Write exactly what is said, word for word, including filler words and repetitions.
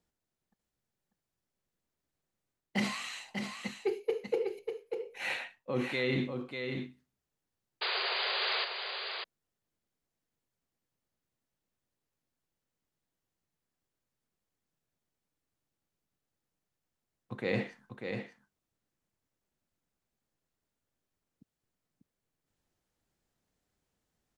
Ok, ok. Ok, ok.